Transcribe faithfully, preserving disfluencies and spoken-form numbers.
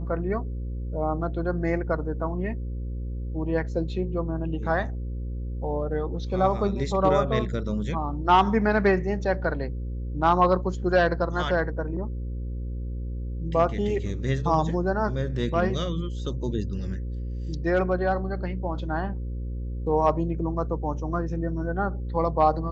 कर लियो। आ, मैं तुझे मेल कर देता हूँ ये पूरी एक्सेल शीट जो मैंने लिखा है। और उसके हाँ अलावा हाँ कोई मिस लिस्ट हो रहा पूरा हुआ मेल तो कर दो मुझे। हाँ, नाम भी मैंने भेज दिए, चेक कर ले। नाम अगर कुछ तुझे ऐड करना है हाँ तो ऐड कर लियो। ठीक है बाकी ठीक है, भेज दो हाँ मुझे, मुझे ना मैं देख भाई लूंगा, उस सबको भेज दूंगा मैं। डेढ़ बजे यार मुझे कहीं पहुंचना है, तो अभी निकलूंगा तो पहुंचूंगा, इसलिए मुझे ना थोड़ा बाद में